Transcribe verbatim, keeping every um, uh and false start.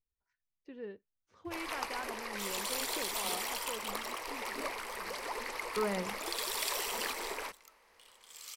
就是催大家的那个年终汇报，然后做成一个数据。对。